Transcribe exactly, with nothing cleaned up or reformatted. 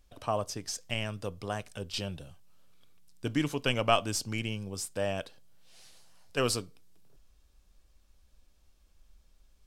politics and the Black agenda. The beautiful thing about this meeting was that there was a